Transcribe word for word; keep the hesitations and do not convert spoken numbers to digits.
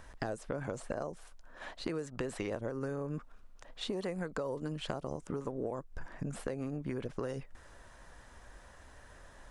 As for herself, she was busy at her loom, shooting her golden shuttle through the warp and singing beautifully.